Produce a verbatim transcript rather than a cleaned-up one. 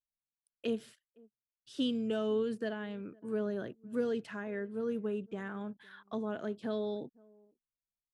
if he knows that I'm really, like, really tired, really weighed down, a lot like, he'll